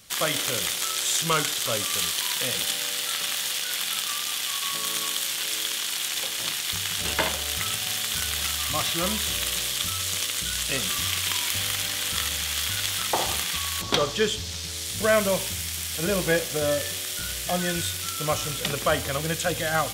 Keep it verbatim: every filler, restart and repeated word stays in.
bacon, smoked bacon in. Mushrooms in. So I've just browned off a little bit the onions, the mushrooms and the bacon. I'm going to take it out